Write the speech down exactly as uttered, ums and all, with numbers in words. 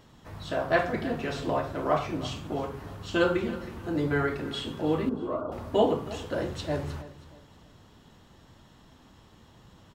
South Africa, just like the Russians support Serbia and the Americans support Israel. All of the states have